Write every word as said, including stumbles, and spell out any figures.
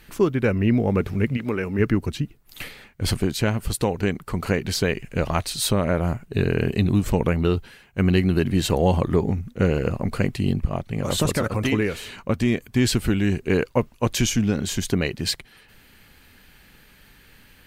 fået det der memo om, at hun ikke lige må lave mere bureaukrati? Altså, hvis jeg forstår den konkrete sag ret, så er der øh, en udfordring med, at man ikke nødvendigvis overholder loven øh, omkring de indberetninger. Og så skal der kontrolleres. Og det, og det, det er selvfølgelig, øh, og, og tilsyneladende systematisk.